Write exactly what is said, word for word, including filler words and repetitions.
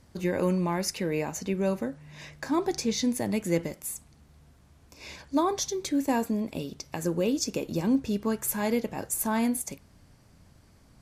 your own Mars Curiosity rover, competitions and exhibits. Launched in two thousand eight as a way to get young people excited about science, technology,